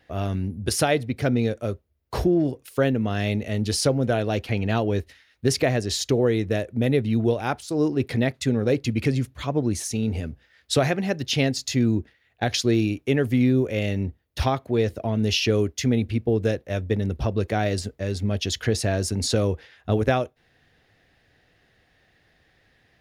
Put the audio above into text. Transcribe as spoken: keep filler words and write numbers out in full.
um, besides becoming a, a cool friend of mine and just someone that I like hanging out with, this guy has a story that many of you will absolutely connect to and relate to because you've probably seen him. So I haven't had the chance to actually interview and talk with on this show too many people that have been in the public eye as, as much as Chris has. And so uh, without